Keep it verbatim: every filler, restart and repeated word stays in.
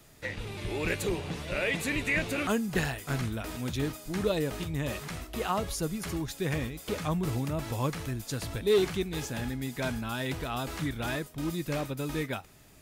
Undead unlock. मुझे पूरा यकीन है कि आप सभी सोचते हैं कि अमर होना बहुत दिलचस्प है, लेकिन इस एनिमे का नायक आपकी राय पूरी तरह बदल देगा।